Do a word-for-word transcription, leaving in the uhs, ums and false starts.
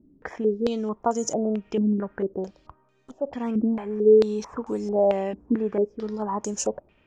الاكسجين واضطريت انني نديهم لوبيطال. شكرا كاع اللي سول وليداتي، والله العظيم شكرا.